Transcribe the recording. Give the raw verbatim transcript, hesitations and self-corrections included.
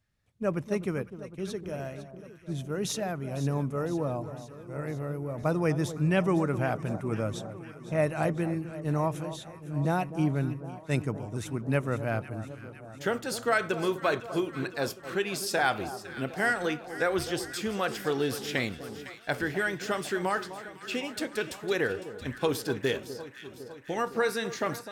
No, but think of it. Like, here's a guy who's very savvy. I know him very well, very, very well. By the way, this never would have happened with us. Had I been in office, not even thinkable. This would never have happened. Trump described the move by Putin as pretty savvy, and apparently that was just too much for Liz Cheney. After hearing Trump's remarks, Cheney took to Twitter and posted this. Former President Trump's